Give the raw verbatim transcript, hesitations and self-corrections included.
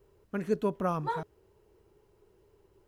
มันคือตัวปลอมครับ